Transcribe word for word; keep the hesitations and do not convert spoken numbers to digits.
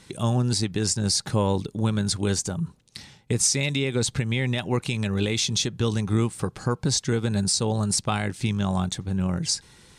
He owns a business called Women's Wisdom. It's San Diego's premier networking and relationship building group for purpose-driven and soul-inspired female entrepreneurs.